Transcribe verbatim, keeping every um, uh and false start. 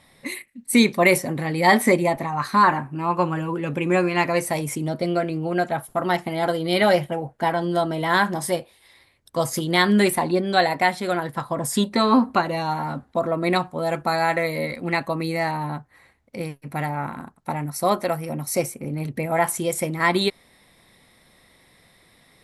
Sí, por eso, en realidad sería trabajar, ¿no? Como lo, lo primero que viene a la cabeza y si no tengo ninguna otra forma de generar dinero es rebuscándomelas, no sé, cocinando y saliendo a la calle con alfajorcitos para por lo menos poder pagar eh, una comida eh, para, para nosotros. Digo, no sé, si en el peor así escenario.